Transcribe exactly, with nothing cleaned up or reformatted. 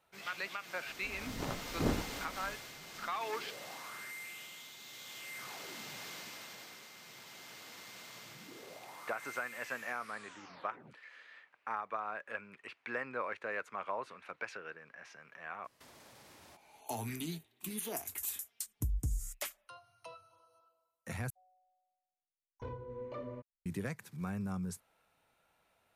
Man verstehen. Halt, Rausch. Das ist ein S N R, meine Lieben, wa? Aber ähm, ich blende euch da jetzt mal raus und verbessere den S N R. Omni direkt. Herr direkt, mein Name ist